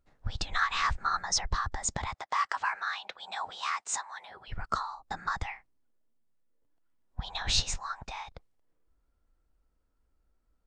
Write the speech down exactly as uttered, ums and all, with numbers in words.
We do not have mamas or papas, but at the back of our mind we know we had someone who we recall the mother. We know she's long dead.